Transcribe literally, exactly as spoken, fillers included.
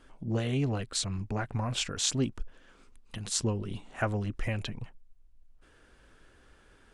lay like some black monster asleep, and slowly, heavily panting.